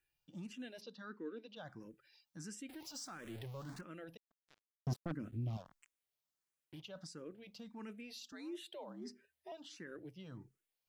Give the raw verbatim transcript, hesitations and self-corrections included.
Ancient and Esoteric Order of the Jackalope is a secret society devoted to unearthing forgotten knowledge. Each episode, we take one of these strange stories and share it with you.